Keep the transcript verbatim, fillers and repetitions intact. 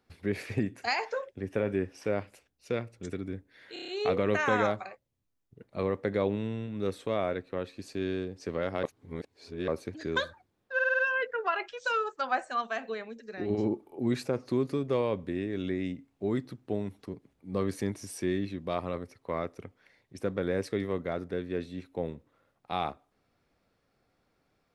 Perfeito. Certo? Letra D, certo, certo, letra D. Agora eu vou Eita, pegar, rapaz. agora eu vou pegar um da sua área, que eu acho que você você vai errar. Isso aí, com certeza. Tomara que não, não vai ser uma vergonha muito grande. O, o Estatuto da O A B, Lei oito ponto novecentos e seis barra noventa e quatro, estabelece que o advogado deve agir com A.